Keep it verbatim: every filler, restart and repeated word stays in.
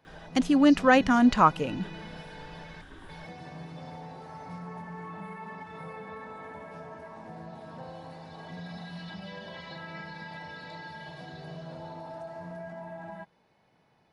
And he went right on talking.